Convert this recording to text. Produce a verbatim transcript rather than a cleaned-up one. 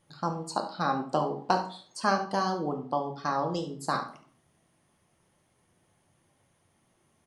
勘察咸道北參加緩步跑練習